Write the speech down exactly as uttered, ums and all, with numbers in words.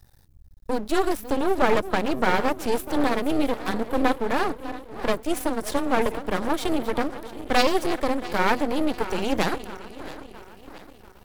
ఉద్యోగస్తులు వాళ్ళ పని బాగా చేస్తున్నారని మీరు అనుకున్నా కూడా ప్రతి సంవత్సరం వాళ్ళకి ప్రమోషన్ ఇవ్వడం ప్రయోజనకరం కాదని మీకు తెలియదా?